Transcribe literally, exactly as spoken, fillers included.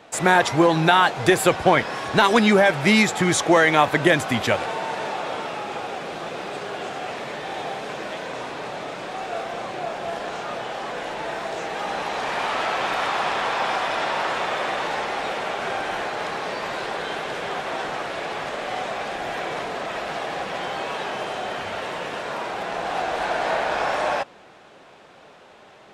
This match will not disappoint. Not when you have these two squaring off against each other.